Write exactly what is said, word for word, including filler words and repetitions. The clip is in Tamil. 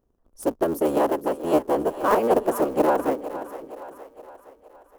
சுத்தம் செய்யாத பத்தியை தந்து காய் நடக்க சொல்கிறார்கள்.